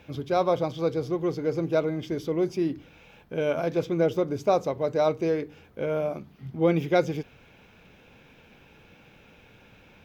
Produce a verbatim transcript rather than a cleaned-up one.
În Suceava, și am spus acest lucru, să găsim chiar niște soluții, aici spun de ajutor de stat sau poate alte bonificații.